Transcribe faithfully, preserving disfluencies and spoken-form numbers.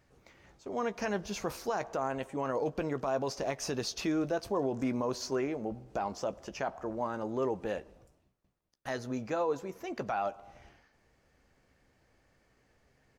So I want to kind of just reflect on, if you want to open your Bibles to Exodus two, that's where we'll be mostly, and we'll bounce up to chapter one a little bit as we go, as we think about